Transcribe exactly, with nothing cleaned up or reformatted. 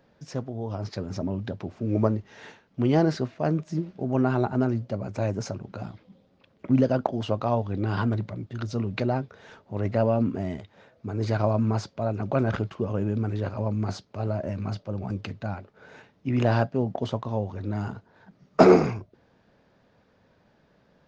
Tshepo ho hang setjhabeng sa Marulelaphoofung hobane monyane Sefantsi o bonahala a na le ditaba tsa hae tse sa lokang. O ile ka qoswa ka hore na hana dipampiri tse lokelang hore ka ba manejara wa masepala nakwana a kgethuwa hore ebe manejara wa masepala masepaleng wa Nketane. Ebile hape o qoswa ka hore na